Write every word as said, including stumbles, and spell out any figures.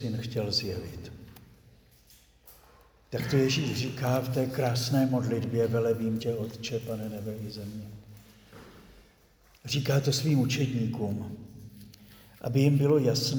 syn chtěl zjevit. Tak to Ježíš říká v té krásné modlitbě Velebím tě, Otče, Pane nebe i země. Říká to svým učedníkům, aby jim bylo jasné,